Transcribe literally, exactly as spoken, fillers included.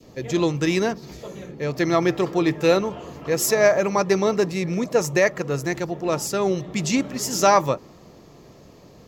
de Londrina, é o terminal metropolitano. Essa era uma demanda de muitas décadas, né, que a população pedia e precisava.